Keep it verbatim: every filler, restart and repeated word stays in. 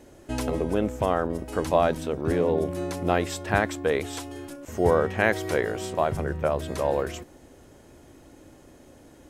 And the wind farm provides a real nice tax base for our taxpayers, five hundred thousand dollars.